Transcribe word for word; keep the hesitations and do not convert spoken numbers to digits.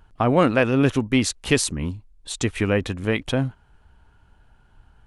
"I won't let the little beast kiss me," stipulated Victor.